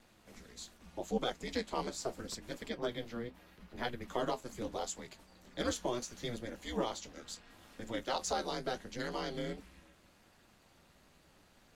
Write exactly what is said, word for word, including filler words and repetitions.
injuries. While fullback D J Thomas suffered a significant leg injury and had to be carted off the field last week. In response, the team has made a few roster moves. They've waived outside linebacker Jeremiah Moon